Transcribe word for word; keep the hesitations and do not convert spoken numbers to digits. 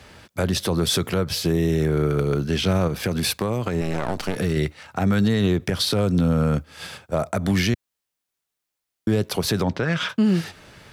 Bah, l'histoire de ce club, c'est euh, déjà faire du sport et, entrer, et amener les personnes euh, à, à bouger, être sédentaires. Mmh.